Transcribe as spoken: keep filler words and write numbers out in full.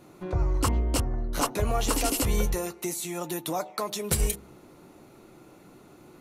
Rappelle-moi juste la suite, t'es sûr de toi quand tu me dis